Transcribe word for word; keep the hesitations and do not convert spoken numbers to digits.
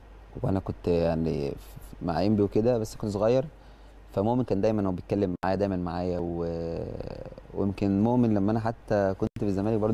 وانا كنت يعني مع انبي وكده بس كنت صغير، فمؤمن كان دايما هو بيتكلم معايا دايما معايا و... ويمكن مؤمن لما انا حتى كنت في الزمالك برضه